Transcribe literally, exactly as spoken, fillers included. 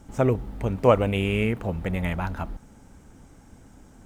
สรุปผลตรวจวันนี้ผมเป็นยังไงบ้างครับ